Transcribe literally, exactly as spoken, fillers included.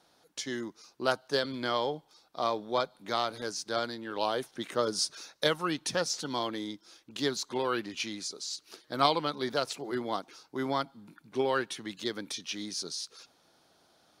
to let them know uh, what God has done in your life, because every testimony gives glory to Jesus. And ultimately, that's what we want. We want glory to be given to Jesus.